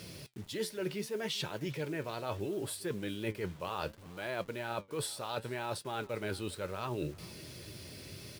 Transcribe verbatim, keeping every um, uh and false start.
جس لڑکی سے میں شادی کرنے والا ہوں اس سے ملنے کے بعد میں اپنے آپ کو ساتویں آسمان پر محسوس کر رہا ہوں۔